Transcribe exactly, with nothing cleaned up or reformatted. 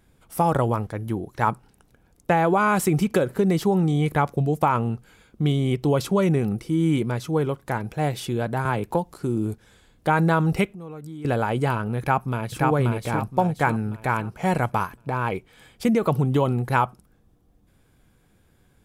เฝ้าระวังกันอยู่ครับแต่ว่าสิ่งที่เกิดขึ้นในช่วงนี้ครับคุณผู้ฟังมีตัวช่วยหนึ่งที่มาช่วยลดการแพร่เชื้อได้ก็คือการนำเทคโนโลยีหลายๆอย่างนะครับมาช่วยในการป้องกันการแพร่ระบาดได้เช่นเดียวกับหุ่นยนต์ครับ